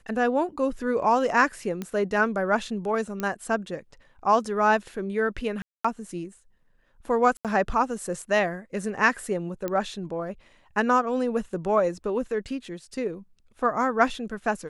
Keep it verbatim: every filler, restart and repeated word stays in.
And I won't go through all the axioms laid down by Russian boys on that subject, all derived from European hypotheses. For what's a hypothesis there is an axiom with the Russian boy, and not only with the boys, but with their teachers too. For our Russian professors